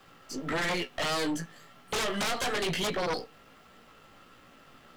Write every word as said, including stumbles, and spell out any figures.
great, and, you know, not that many people